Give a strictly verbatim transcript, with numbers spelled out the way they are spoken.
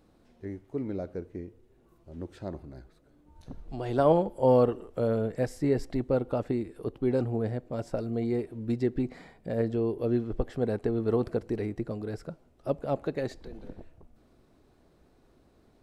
देखिए कुल मिलाकर के नुकसान होना है उसका। महिलाओं और एस सी एस टी पर काफ़ी उत्पीड़न हुए हैं पाँच साल में, ये बीजेपी जो अभी विपक्ष में रहते हुए विरोध करती रही थी कांग्रेस का, अब आपका क्या स्टैंड है?